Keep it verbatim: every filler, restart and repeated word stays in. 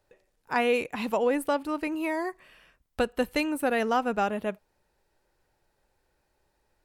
I have always loved living here, but the things that I love about it have